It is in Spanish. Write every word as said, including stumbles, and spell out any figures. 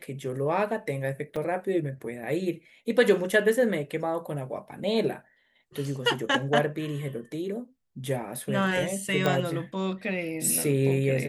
que yo lo haga, tenga efecto rápido y me pueda ir. Y pues yo muchas veces me he quemado con agua panela. Entonces digo, si yo pongo a hervir y se lo tiro, ya No, suerte, que Esteban, no lo vaya. puedo creer, no lo puedo Sí, es,